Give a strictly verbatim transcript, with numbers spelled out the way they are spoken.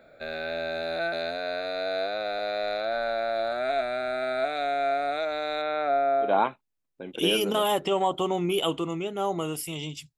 Tirar da empresa, e não, né? É ter uma autonomia, autonomia não, mas assim, a gente